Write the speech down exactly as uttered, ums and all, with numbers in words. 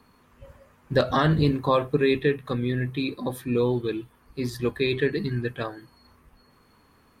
The unincorporated community of Lowville is located in the town.